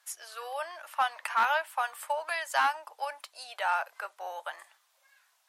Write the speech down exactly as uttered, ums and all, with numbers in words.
Sohn von Karl von Vogelsang und Ida, geboren.